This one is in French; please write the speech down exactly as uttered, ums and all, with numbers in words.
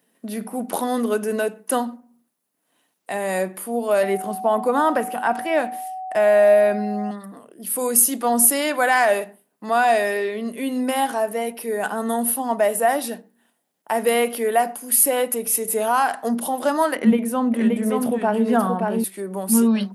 du coup, prendre de notre temps euh, pour les transports en commun. Parce qu'après, euh, il faut aussi penser, voilà, euh, moi, euh, une, une mère avec euh, un enfant en bas âge, avec euh, la poussette, et cetera. On prend vraiment l'exemple du, l'exemple du métro parisien, hein, parce que bon, c'est... Oui, oui.